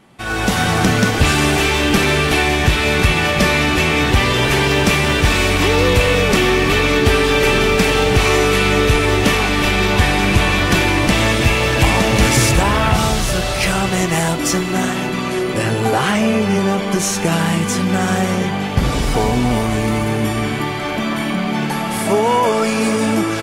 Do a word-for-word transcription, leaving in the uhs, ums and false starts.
Tonight, they're lighting up the sky tonight for you, for you.